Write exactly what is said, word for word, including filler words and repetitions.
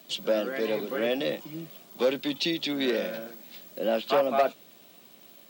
It's about a bit of it, Randy. Bon appetit to you. And I was telling about